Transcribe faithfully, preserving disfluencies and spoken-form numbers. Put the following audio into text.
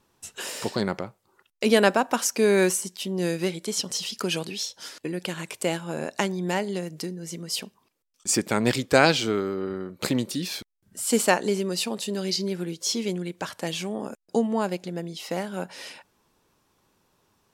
Pourquoi il n'y en a pas ? Il n'y en a pas parce que c'est une vérité scientifique aujourd'hui, le caractère animal de nos émotions. C'est un héritage euh, primitif ? C'est ça, les émotions ont une origine évolutive et nous les partageons euh, au moins avec les mammifères.